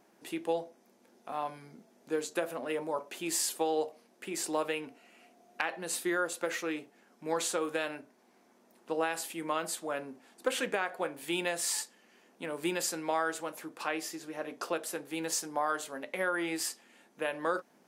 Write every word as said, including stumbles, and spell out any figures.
people. Um, there's definitely a more peaceful, peace-loving atmosphere, especially more so than the last few months when, especially back when Venus, you know, Venus and Mars went through Pisces. We had eclipse and Venus and Mars were in Aries. Then Mercury